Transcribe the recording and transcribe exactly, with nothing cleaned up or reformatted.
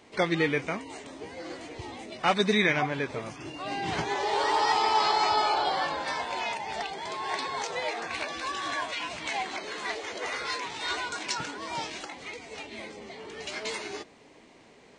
कभी ले लेता हूँ, आप इधर ही रहना, मैं लेता हूँ।